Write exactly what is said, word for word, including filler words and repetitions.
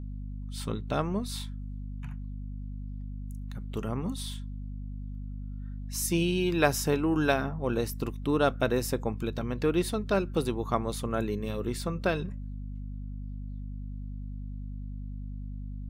Soltamos. Capturamos. Si la célula o la estructura parece completamente horizontal, pues dibujamos una línea horizontal.